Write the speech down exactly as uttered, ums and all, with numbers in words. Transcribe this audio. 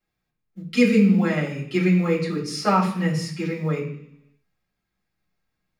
giving way, giving way to its softness, giving way